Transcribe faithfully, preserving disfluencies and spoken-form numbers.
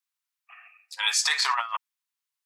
And it sticks around